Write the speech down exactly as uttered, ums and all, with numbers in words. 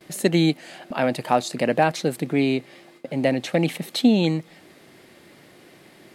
City. I went to college to get a bachelor's degree, and then in twenty fifteen,